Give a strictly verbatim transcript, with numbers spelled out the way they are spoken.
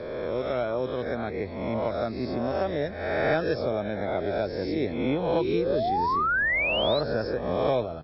Otra, otro tema que es importantísimo también, que antes solamente en Capital se hacía, y un poquito en Chile sí, ahora se hace en toda la